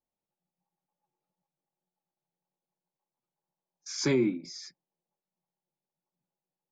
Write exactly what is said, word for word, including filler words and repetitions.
seis